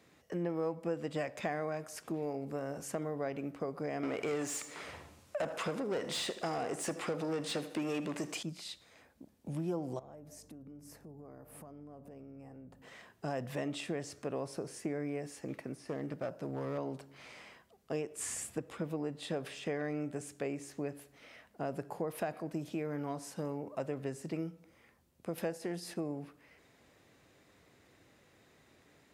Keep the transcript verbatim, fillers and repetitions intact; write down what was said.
In Naropa, the Jack Kerouac School, the summer writing program is a privilege. Uh, it's a privilege of being able to teach real live students who are fun-loving and uh, adventurous, but also serious and concerned about the world. It's the privilege of sharing the space with uh, the core faculty here and also other visiting professors who